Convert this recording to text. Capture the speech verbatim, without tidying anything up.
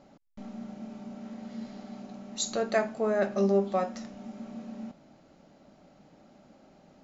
что такое лопат